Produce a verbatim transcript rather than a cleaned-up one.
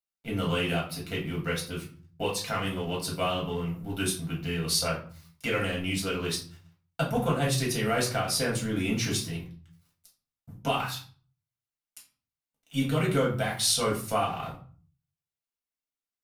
in the lead up to keep you abreast of what's coming or what's available, and we'll do some good deals. So get on our newsletter list. A book on H T T race cars sounds really interesting, but you've got to go back so far